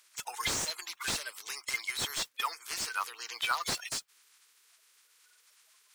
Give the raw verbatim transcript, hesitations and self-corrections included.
Over seventy percent of LinkedIn users don't visit other leading job sites.